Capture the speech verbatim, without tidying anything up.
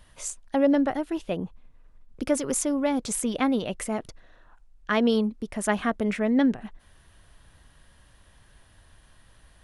I remember everything, because it was so rare to see any except... I mean, because I happen to remember.